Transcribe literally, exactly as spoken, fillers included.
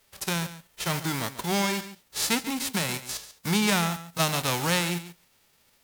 Jean-Guy McCoy, Sydney Smeets, Mia, Lana Del Rey,